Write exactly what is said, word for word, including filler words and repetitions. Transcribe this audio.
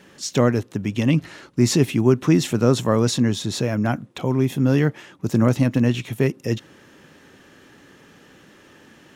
start at the beginning. Lisa, if you would please, for those of our listeners who say I'm not totally familiar with the Northampton Education... Edu-